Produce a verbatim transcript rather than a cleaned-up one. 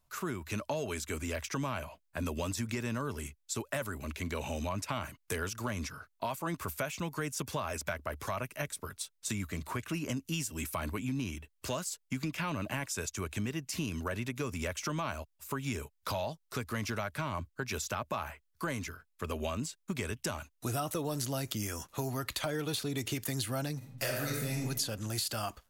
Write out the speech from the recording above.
Crew can always go the extra mile, and the ones who get in early so everyone can go home on time. There's Grainger, offering professional-grade supplies backed by product experts so you can quickly and easily find what you need. Plus, you can count on access to a committed team ready to go the extra mile for you. Call, click Grainger dot com, or just stop by. Grainger, for the ones who get it done. Without the ones like you, who work tirelessly to keep things running, everything would suddenly stop.